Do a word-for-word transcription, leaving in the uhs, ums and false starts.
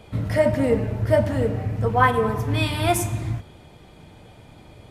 Kaboom, kaboom, the whiny ones miss.